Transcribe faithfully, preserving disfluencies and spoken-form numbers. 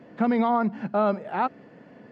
coming on um, out